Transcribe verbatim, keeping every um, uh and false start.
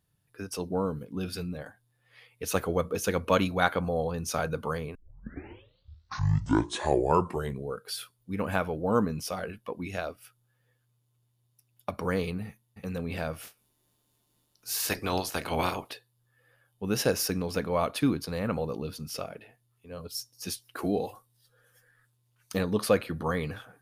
because it's a worm. It lives in there. It's like a web, it's like a buddy whack-a-mole inside the brain. That's how our brain works. We don't have a worm inside it, but we have a brain, and then we have signals that go out. Well, this has signals that go out too. It's an animal that lives inside. You know, it's, it's just cool. And it looks like your brain.